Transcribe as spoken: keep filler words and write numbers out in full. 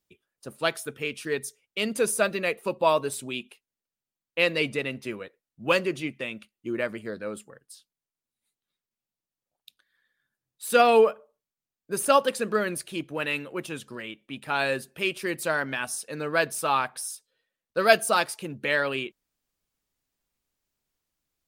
to flex the Patriots into Sunday Night Football this week, and they didn't do it. When did you think you would ever hear those words? So the Celtics and Bruins keep winning, which is great because Patriots are a mess, and the Red Sox, the Red Sox can barely